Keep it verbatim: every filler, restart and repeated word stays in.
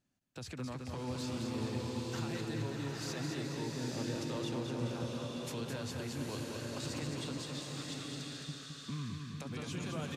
Der skal du nok prøve at sige, hej, det må vi sandelig ikke åbne, og lad os da også også have fået deres risengrød. Og så skal det jo sådan sige, mm, der, der, der synes jeg bare,